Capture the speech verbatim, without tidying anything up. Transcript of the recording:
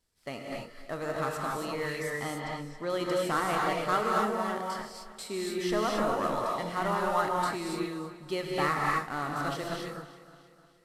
think over the past couple of years and really decide, like, how do I want to show up in the world, and how do I want to give back, um, especially for